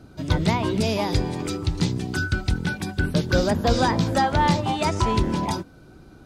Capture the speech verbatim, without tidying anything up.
ない部屋、そこはそわそわ癒し